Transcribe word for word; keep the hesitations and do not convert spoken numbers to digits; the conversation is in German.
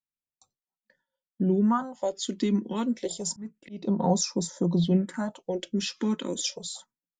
Lohmann war zudem ordentliches Mitglied im Ausschuss für Gesundheit und im Sportausschuss.